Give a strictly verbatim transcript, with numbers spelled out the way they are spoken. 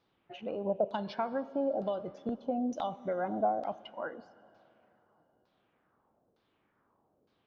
Actually, with the controversy about the teachings of Berengar of Tours.